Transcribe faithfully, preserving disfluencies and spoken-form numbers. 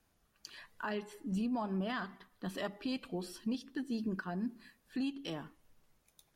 Als Simon merkt, dass er Petrus nicht besiegen kann, flieht er.